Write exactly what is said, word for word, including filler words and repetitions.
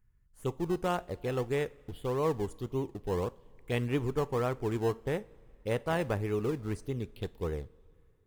চকু দুটা একেলগে ওচৰৰ বস্তুটোৰ ওপৰত কেন্দ্ৰীভূত কৰাৰ পৰিৱৰ্তে এটাই বাহিৰলৈ দৃষ্টি নিক্ষেপ কৰে।